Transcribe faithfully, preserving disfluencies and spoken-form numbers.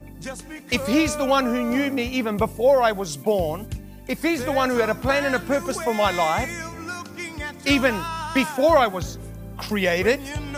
If he's the one who knew me even before I was born, if he's the one who had a plan and a purpose for my life, even before I was created,